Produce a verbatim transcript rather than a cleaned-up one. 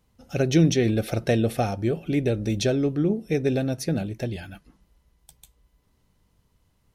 Raggiunge il fratello Fabio, leader dei gialloblu e della nazionale italiana.